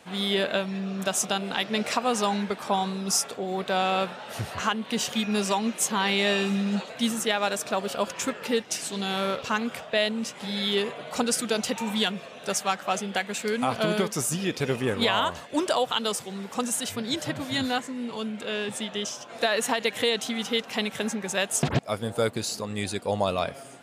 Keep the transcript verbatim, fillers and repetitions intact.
Wie, ähm, dass du dann einen eigenen Coversong bekommst oder handgeschriebene Songzeilen. Dieses Jahr war das, glaube ich, auch Tripkit, so eine Punkband, die konntest du dann tätowieren. Das war quasi ein Dankeschön. Ach, du äh, durftest sie tätowieren? Wow. Ja, und auch andersrum. Du konntest dich von ihnen tätowieren lassen und äh, sie dich. Da ist halt der Kreativität keine Grenzen gesetzt. I've been focused on music all my life.